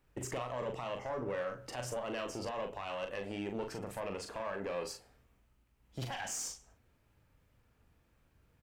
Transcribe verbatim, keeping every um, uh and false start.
it's got autopilot hardware. Tesla announces autopilot, and he looks at the front of his car and goes, yes!